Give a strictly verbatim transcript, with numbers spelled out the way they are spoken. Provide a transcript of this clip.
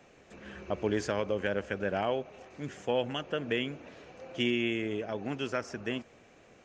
A Polícia Rodoviária Federal informa também que alguns dos acidentes